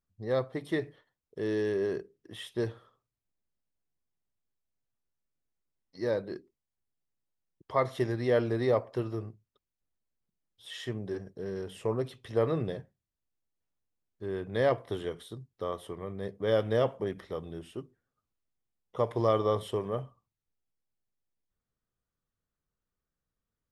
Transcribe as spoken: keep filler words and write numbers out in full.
Ya peki eee, işte yani parkeleri yerleri yaptırdın. Şimdi eee, sonraki planın ne? Eee, ne yaptıracaksın daha sonra ne veya ne yapmayı planlıyorsun? Kapılardan sonra.